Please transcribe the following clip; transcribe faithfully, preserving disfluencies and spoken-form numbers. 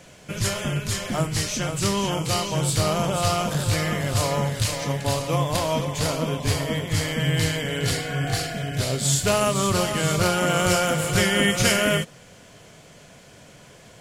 همیشه تو غم و سختی ها شما دام کردی، دستم رو گرفتی که